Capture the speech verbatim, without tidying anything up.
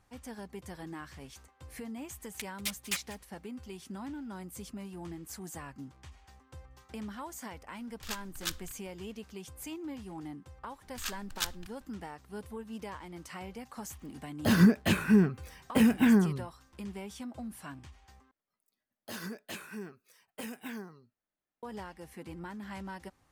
Weitere bittere Nachricht: Für nächstes Jahr muss die Stadt verbindlich neunundneunzig Millionen zusagen. Im Haushalt eingeplant sind bisher lediglich zehn Millionen. Auch das Land Baden-Württemberg wird wohl wieder einen Teil der Kosten übernehmen. Offen ist jedoch, in welchem Umfang. Vorlage für den Mannheimer Ge